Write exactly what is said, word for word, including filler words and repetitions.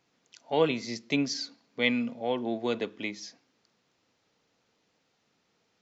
All his things went all over the place